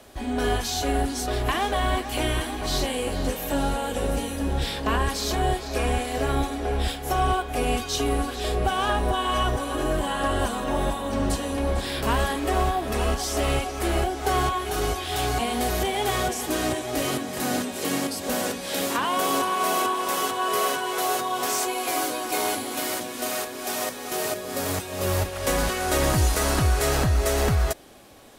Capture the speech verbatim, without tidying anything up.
My shoes, and I can't shake the thought of you. I should get on, forget you, but why would I want to? I know we said goodbye, anything else would have been confused, but I wanna see you again.